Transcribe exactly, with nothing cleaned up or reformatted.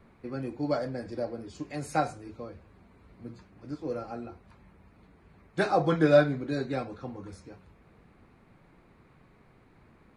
bane ko ba 'yan Najeriya bane, su 'yan sas ne kawai. Mu ji tsoron Allah. Duk abin da zamu yi mu daga gaya mu kanmu gaskiya.